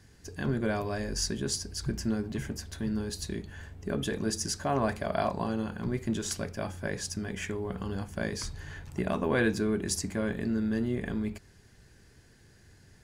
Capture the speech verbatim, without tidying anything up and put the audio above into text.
And we've got our layers, so just it's good to know the difference between those two. The object list is kind of like our outliner, and we can just select our face to make sure we're on our face. The other way to do it is to go in the menu and we can